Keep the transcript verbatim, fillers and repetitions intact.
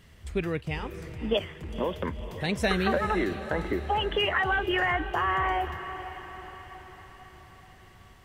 Twitter account? Yes. Awesome. Thanks, Amy. Thank you. Thank you. Thank you. I love you, Ed. Bye.